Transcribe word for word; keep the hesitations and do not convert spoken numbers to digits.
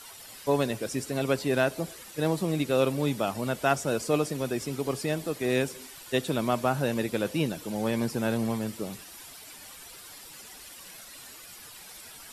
jóvenes que asisten al bachillerato, tenemos un indicador muy bajo, una tasa de solo cincuenta y cinco por ciento, que es, de hecho, la más baja de América Latina, como voy a mencionar en un momento.